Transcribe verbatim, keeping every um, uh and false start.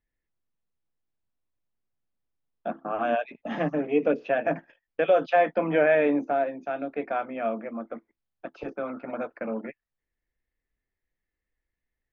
हाँ यार ये तो अच्छा है। चलो अच्छा है, तुम जो है इंसान इंसानों के काम ही आओगे, मतलब अच्छे से उनकी मदद करोगे।